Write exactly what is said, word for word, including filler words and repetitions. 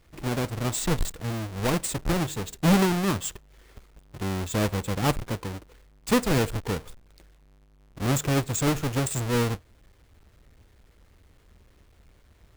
nadat racist en white supremacist Elon Musk, die zelf uit Zuid-Afrika komt, Twitter heeft gekocht. Musk heeft de social justice wereld